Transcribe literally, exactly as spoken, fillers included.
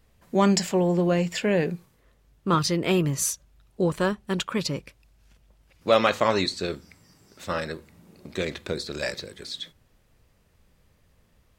wonderful all the way through. Martin Amis, author and critic. Well, my father used to find going to post a letter just